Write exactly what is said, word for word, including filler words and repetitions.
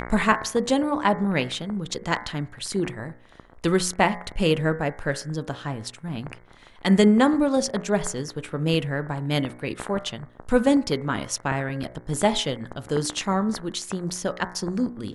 Perhaps the general admiration which at that time pursued her, the respect paid her by persons of the highest rank, and the numberless addresses which were made her by men of great fortune, prevented my aspiring at the possession of those charms which seemed so absolutely